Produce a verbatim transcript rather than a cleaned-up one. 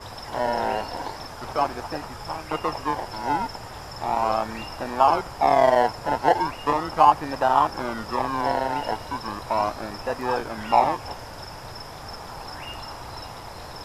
Uh, we started essentially time record for this week. Um, in light of kind of what we've been talking about in January, excuse me, uh, in February and March,